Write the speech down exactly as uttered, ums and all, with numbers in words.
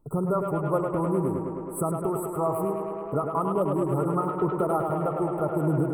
खण्ड फुटबल टोलीले सन्तोष ट्रफी र अन्य लिगहरूमा उत्तराखण्डको प्रतिनिधित्व